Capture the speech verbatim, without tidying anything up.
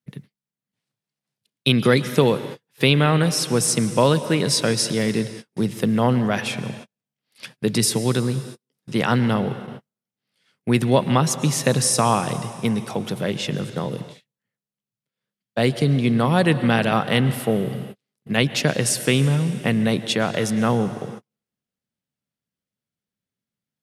In Greek thought, femaleness was symbolically associated with the non-rational, the disorderly, the unknowable, with what must be set aside in the cultivation of knowledge. Bacon united matter and form, nature as female and nature as knowable.